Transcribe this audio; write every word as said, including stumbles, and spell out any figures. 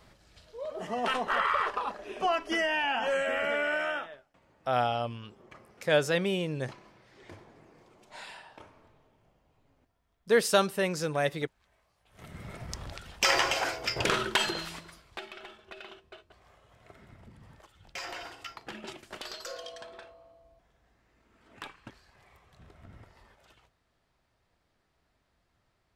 Fuck yeah! yeah! Um, because, I mean, there's some things in life you can...